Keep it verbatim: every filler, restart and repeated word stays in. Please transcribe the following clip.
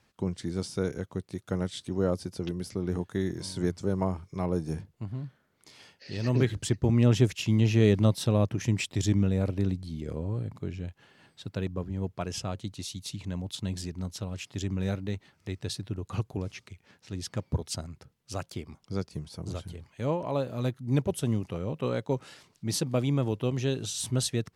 končí zase jako ti kanadští vojáci, co vymysleli hokej s větvema na ledě. Uh-huh. Jenom bych připomněl, že v Číně je jedna celá čtyři miliardy lidí, jo? Jakože se tady bavíme o padesáti tisících nemocných z jedna celá čtyři miliardy. Dejte si tu do kalkulačky z hlediska procent. Zatím. Zatím, samozřejmě. Zatím. Jo, ale, ale nepodceňuju to, jo. To jako, my se bavíme o tom, že jsme svědky